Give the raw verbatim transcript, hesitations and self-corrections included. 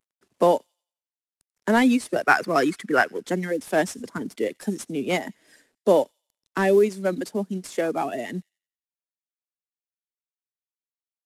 But, and I used to be like that as well. I used to be like, well, January the first is the time to do it because it's New Year. But I always remember talking to Jo about it, and